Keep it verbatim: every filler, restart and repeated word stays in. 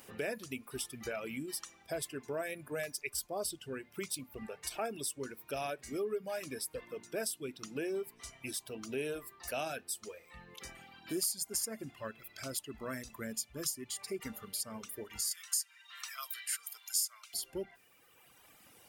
Abandoning Christian values, Pastor Brian Grant's expository preaching from the timeless Word of God will remind us that the best way to live is to live God's way. This is the second part of Pastor Brian Grant's message taken from Psalm forty-six and how the truth of the psalm spoke.